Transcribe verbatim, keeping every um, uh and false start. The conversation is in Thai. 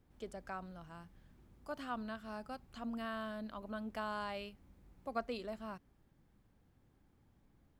กิจกรรมเหรอคะก็ทำนะคะก็ทำงานออกกำลังกายปกติเลยค่ะ